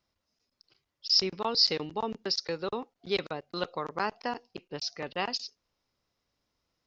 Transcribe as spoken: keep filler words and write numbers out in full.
Si vols ser un bon pescador, lleva't la corbata i pescaràs.